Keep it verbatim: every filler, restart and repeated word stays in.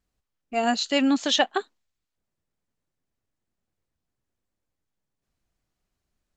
يعني هشتري نص شقة.